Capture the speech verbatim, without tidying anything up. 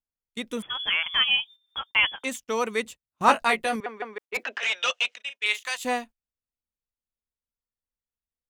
ਕੀ ਤੁਸੀਂ ਇਸ ਸਟੋਰ ਵਿੱਚ ਹਰ ਆਈਟਮ ਇੱਕ ਖ਼ਰੀਦੋ ਇੱਕ ਦੀ ਪੇਸ਼ਕਸ਼ ਹੈ?